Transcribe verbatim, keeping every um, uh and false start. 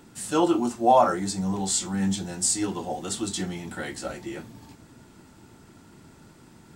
filled it with water using a little syringe and then sealed the hole. This was Jimmy and Craig's idea.